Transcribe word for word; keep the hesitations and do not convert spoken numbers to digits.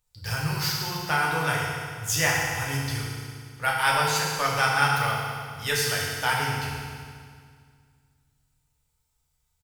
धनुषको ताँदोलाई ज्या भनिन्थ्यो र आवश्यक पर्दा मात्र यसलाई तानिन्थ्यो।